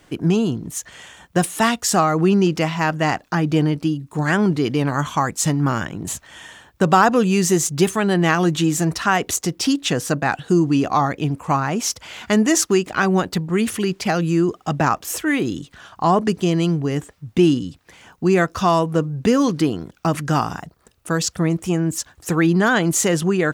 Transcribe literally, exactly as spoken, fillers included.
it means. The facts are we need to have that identity grounded in our hearts and minds. The Bible uses different analogies and types to teach us about who we are in Christ, and this week I want to briefly tell you about three, all beginning with B. We are called the building of God. First Corinthians three nine says we are